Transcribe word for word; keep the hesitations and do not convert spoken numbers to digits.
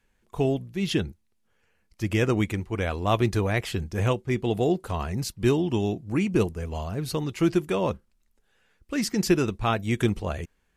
called Vision. Together we can put our love into action to help people of all kinds build or rebuild their lives on the truth of God. Please consider the part you can play